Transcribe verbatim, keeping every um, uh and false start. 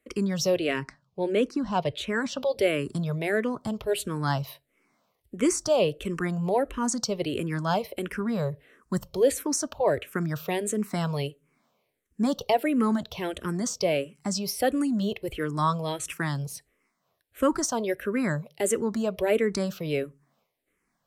in your zodiac will make you have a cherishable day in your marital and personal life. This day can bring more positivity in your life and career with blissful support from your friends and family. Make every moment count on this day as you suddenly meet with your long-lost friends. Focus on your career as it will be a brighter day for you.